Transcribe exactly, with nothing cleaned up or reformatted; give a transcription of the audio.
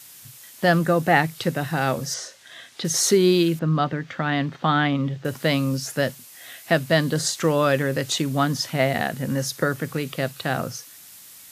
them go back to the house to see the mother try and find the things that have been destroyed or that she once had in this perfectly kept house.